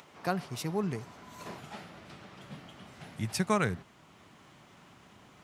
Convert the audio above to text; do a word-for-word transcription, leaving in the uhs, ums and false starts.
কাল হেসে বললে, ইচ্ছে করে